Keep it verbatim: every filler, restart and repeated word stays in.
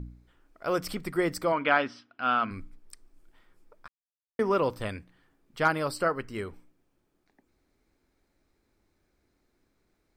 All right, let's keep the grades going, guys. Um, Littleton. Johnny, I'll start with you.